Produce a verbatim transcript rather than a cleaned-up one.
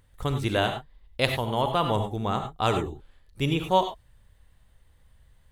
খন জিলা, এশ নটা মহকুমা আৰু তিনিশ